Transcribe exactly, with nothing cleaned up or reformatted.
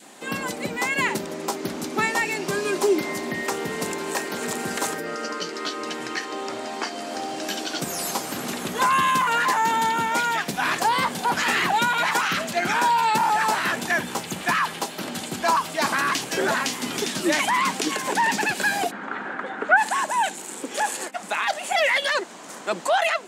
Gor ya!